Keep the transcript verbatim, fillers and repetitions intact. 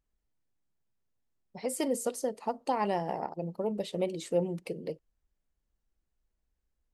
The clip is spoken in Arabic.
بحس ان الصلصه تتحط على على مكرونه بشاميل شويه ممكن.